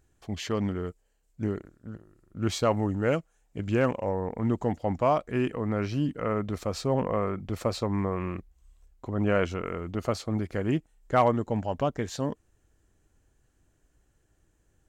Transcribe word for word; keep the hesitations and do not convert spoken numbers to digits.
fonctionne le, le, le, le cerveau humain, eh bien, on, on ne comprend pas et on agit euh, de façon, euh, de façon, euh, comment dirais-je, euh, de façon décalée, car on ne comprend pas quels sont